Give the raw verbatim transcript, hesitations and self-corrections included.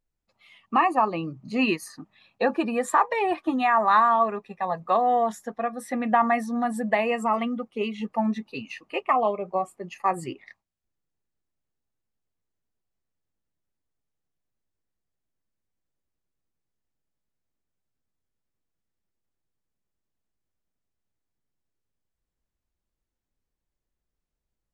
Mas, além disso, eu queria saber quem é a Laura, o que que ela gosta, para você me dar mais umas ideias além do queijo e pão de queijo. O que que a Laura gosta de fazer?